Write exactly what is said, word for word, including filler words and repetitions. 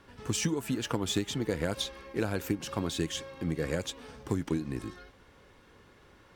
på syvogfirs komma seks megahertz eller halvfems komma seks megahertz på hybridnettet.